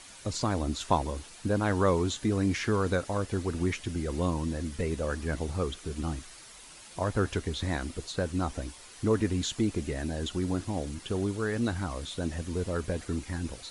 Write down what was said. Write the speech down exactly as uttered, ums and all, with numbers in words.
A silence followed. Then I rose, feeling sure that Arthur would wish to be alone, and bade our gentle host good night. Arthur took his hand, but said nothing, nor did he speak again as we went home till we were in the house and had lit our bedroom candles.